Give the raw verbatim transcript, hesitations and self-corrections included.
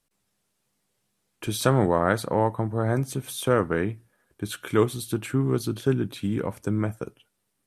To summarize, our comprehensive survey discloses the true versatility of the method.